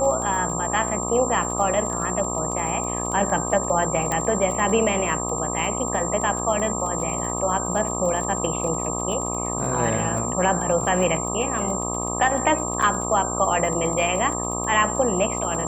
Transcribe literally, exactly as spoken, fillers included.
आपको बता सकती हूँ कि आपका ऑर्डर कहाँ तक पहुँचा है और कब तक पहुँच जाएगा। तो जैसा भी मैंने आपको बताया कि कल तक आपका ऑर्डर पहुँच जाएगा, तो आप बस थोड़ा सा पेशेंस रखिए और थोड़ा भरोसा भी रखिए। हम कल तक आपको आपका ऑर्डर मिल जाएगा और आपको नेक्स्ट ऑर्डर